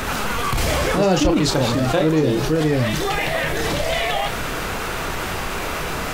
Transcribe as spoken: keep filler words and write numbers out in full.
Oh, jockey session. Brilliant, brilliant.